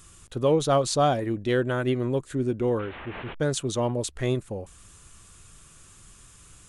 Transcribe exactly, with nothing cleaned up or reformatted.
To those outside who dared not even look through the door, the suspense was almost painful.